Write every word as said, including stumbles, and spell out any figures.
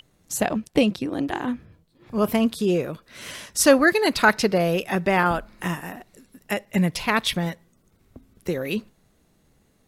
So thank you, Linda. Well, thank you. So we're going to talk today about uh, a, an attachment theory.